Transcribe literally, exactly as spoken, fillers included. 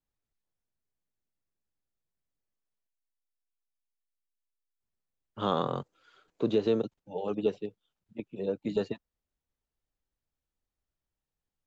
हाँ, तो जैसे मैं और भी जैसे देखिए कि जैसे